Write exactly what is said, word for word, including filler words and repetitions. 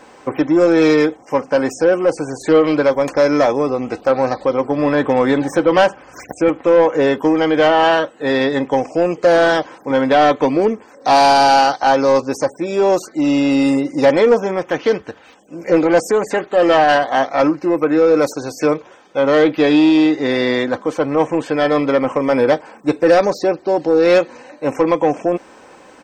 El objetivo de fortalecer la asociación de la Cuenca del Lago, donde estamos las cuatro comunas, y como bien dice Tomás, ¿cierto? Eh, con una mirada eh, en conjunta, una mirada común a, a los desafíos y, y anhelos de nuestra gente. En relación, ¿cierto?, a la, a, al último periodo de la asociación, la verdad es que ahí eh, las cosas no funcionaron de la mejor manera y esperamos, ¿cierto?, poder en forma conjunta